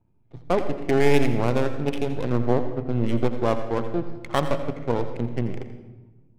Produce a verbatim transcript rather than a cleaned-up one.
Despite deteriorating weather conditions and revolts within the Yugoslav forces, combat patrols continued.